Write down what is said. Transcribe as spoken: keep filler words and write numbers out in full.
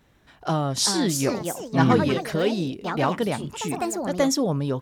呃室友、呃、然后也可以聊个两句、嗯、但是我们有